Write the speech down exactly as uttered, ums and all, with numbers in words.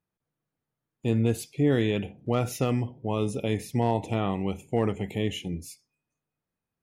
In this period, Wessem was a small town with fortifications.